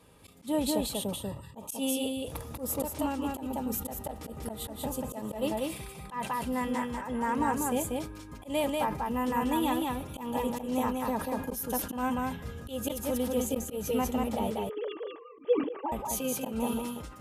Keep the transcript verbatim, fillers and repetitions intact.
જોઈ શકશો. પછી પુસ્તકમાં બી તમે પુસ્તક કરશો. પછી ત્યાં આગળ પાઠના નામ આવશે, એટલે પાઠના નામ નહીં આવે, ત્યાં આગળ તમને આખે આખા પુસ્તકમાં પેજ ખોલી જશે. પેજમાં તમે ડાયરેક્ટ પછી તમે